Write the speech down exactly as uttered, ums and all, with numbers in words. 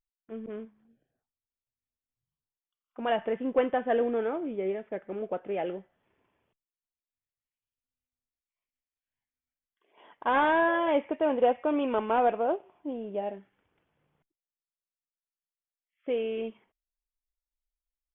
Ujú. Como a las tres cincuenta sale uno, ¿no? Y ya llegas acá como cuatro y algo. Ah, es que te vendrías con mi mamá, ¿verdad? Y ya. Sí.